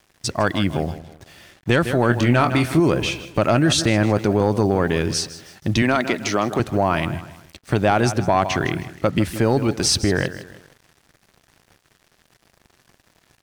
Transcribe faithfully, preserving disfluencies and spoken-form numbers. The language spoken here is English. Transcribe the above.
are evil. Therefore, do not be foolish, but understand what the will of the Lord is, and do not get drunk with wine, for that is debauchery, but be filled with the Spirit.